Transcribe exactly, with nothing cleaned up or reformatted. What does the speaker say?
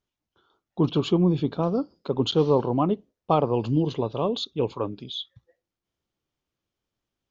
Construcció modificada que conserva del romànic part dels murs laterals i el frontis.